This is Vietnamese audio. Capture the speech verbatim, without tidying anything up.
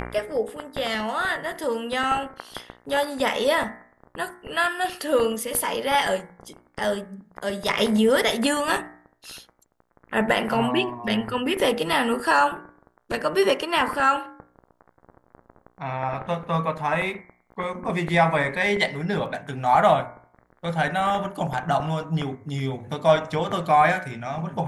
các vụ phun trào á nó thường do do như vậy á, nó nó nó thường sẽ xảy ra ở ở ở dải giữa đại dương á. À, bạn Ờ, còn biết bạn còn biết về cái nào nữa không? Bạn có biết về cái nào không? à, tôi tôi có thấy có, có video về cái dạng núi lửa bạn từng nói rồi. Tôi thấy nó vẫn còn hoạt động luôn, nhiều nhiều tôi coi chỗ tôi coi á, thì nó vẫn còn